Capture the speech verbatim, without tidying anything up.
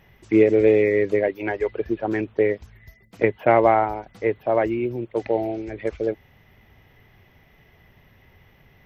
piel de, de gallina. Yo precisamente estaba, estaba allí junto con el jefe de